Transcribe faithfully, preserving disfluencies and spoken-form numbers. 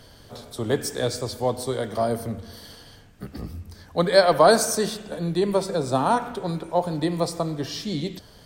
zuletzt erst das Wort zu ergreifen. Und er erweist sich in dem, was er sagt und auch in dem, was dann geschieht,